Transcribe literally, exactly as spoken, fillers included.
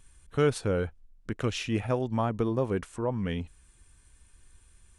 hurt her, because she held my beloved from me.